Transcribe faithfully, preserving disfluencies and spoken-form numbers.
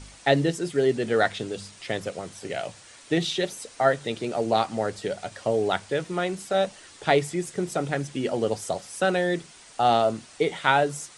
And this is really the direction this transit wants to go. This shifts our thinking a lot more to a collective mindset. Pisces can sometimes be a little self-centered. Um, it has